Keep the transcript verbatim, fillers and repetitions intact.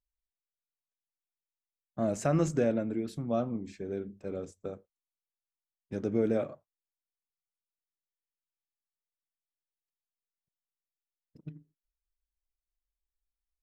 Ha, sen nasıl değerlendiriyorsun? Var mı bir şeylerin terasta? Ya da böyle